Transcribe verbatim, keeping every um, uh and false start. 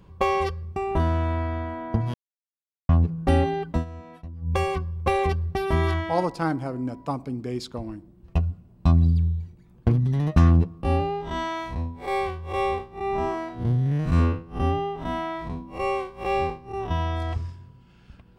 All the time having that thumping bass going.